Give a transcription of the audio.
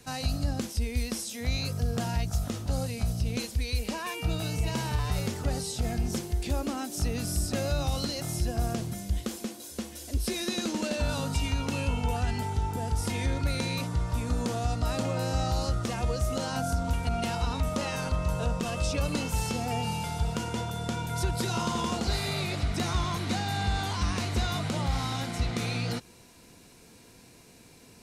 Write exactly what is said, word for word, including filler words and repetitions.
Flying onto street lights, holding tears behind closed eyes. Questions come answers, so listen. And to the world you were one, but to me you were my world. I was lost and now I'm found, but you're missing. So don't leave, don't go, I don't want to be